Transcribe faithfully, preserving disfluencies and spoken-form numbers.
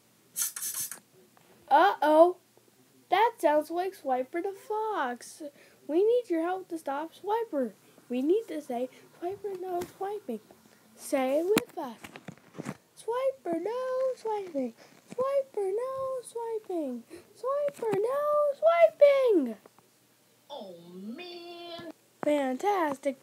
Uh-oh. That sounds like Swiper the Fox. We need your help to stop Swiper. We need to say, Swiper, no swiping. Say it with us. Swiper, no swiping. Swiper, no swiping. Swiper, no swiping. Oh, man. Fantastic.